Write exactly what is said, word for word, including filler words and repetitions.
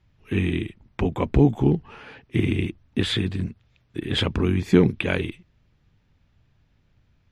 eh, pouco a pouco eh, ese, esa prohibición que hai